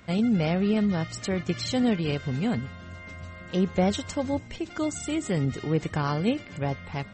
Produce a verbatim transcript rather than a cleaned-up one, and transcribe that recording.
In Merriam-Webster 딕셔너리에 보면 A vegetable pickle seasoned with garlic, red pepper,